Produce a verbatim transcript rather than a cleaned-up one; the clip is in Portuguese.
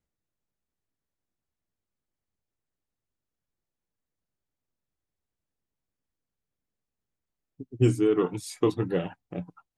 E zerou no seu lugar.